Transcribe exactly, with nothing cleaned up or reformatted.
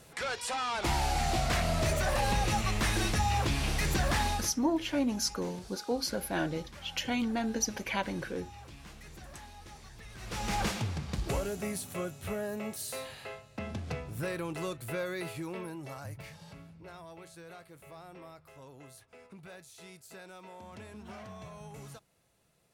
A small training school was also founded to train members of the cabin crew. What are these footprints? They don't look very human-like. Now I wish that I could find my clothes, bed sheets and a morning rose.